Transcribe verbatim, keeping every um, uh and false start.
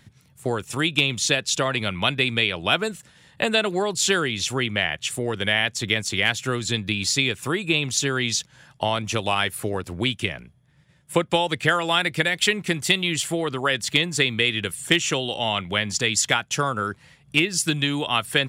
for a three-game set starting on Monday, May eleventh, and then a World Series rematch for the Nats against the Astros in D C, a three-game series on July fourth weekend. Football, the Carolina connection continues for the Redskins. They made it official on Wednesday. Scott Turner is the new offensive